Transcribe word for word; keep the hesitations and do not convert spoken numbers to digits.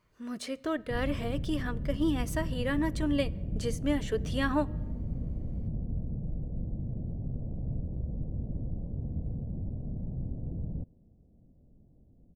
मुझे तो डर है कि हम कहीं ऐसा हीरा न चुन लें जिसमें अशुद्धियाँ हों।